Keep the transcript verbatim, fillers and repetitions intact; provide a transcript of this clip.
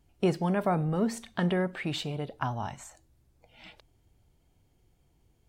is one of our most underappreciated allies.